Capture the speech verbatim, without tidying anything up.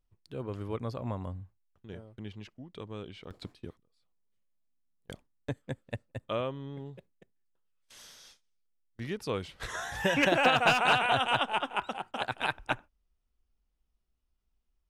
Ja, aber wir wollten das auch mal machen. Nee, ja. Finde ich nicht gut, aber ich akzeptiere das. Ja. ähm, wie geht's euch?